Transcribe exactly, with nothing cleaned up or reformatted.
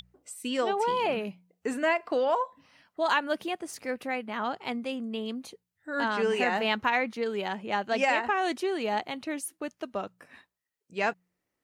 SEAL no team. Way. Isn't that cool? Well, I'm looking at the script right now, and they named her um, Julia. Her vampire Julia. Yeah, like yeah. Vampire Julia enters with the book. Yep.